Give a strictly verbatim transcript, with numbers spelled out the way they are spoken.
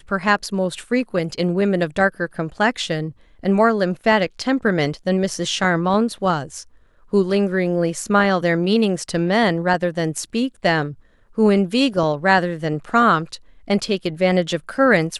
perhaps most frequent in women of darker complexion and more lymphatic temperament than Missus Charmant's was, who lingeringly smile their meanings to men rather than speak them, who inveigle rather than prompt, and take advantage of currents